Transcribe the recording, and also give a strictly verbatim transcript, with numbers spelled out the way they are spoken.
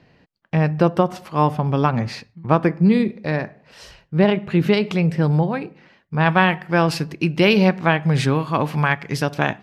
Uh, dat dat vooral van belang is. Wat ik nu, uh, werk-privé klinkt heel mooi, maar waar ik wel eens het idee heb, waar ik me zorgen over maak, is dat wij